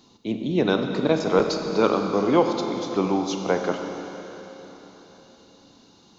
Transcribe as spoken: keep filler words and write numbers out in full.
Ynienen knetteret der in berjocht út de lûdsprekker.